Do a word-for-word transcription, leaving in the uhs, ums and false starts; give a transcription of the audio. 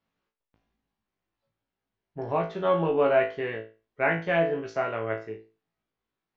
موهاتونم مبارکه، رنگ کردین به سلامتی.